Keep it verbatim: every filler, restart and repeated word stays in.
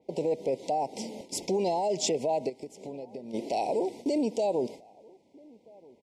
repetat spune altceva decât spune demnitarul, demnitarul